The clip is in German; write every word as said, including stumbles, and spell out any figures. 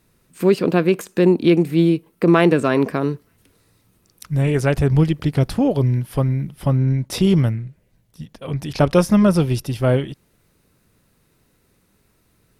wo ich unterwegs bin, irgendwie Gemeinde sein kann. Ne, ihr seid ja Multiplikatoren von, von Themen. Die, und ich glaube, das ist nochmal so wichtig, weil ich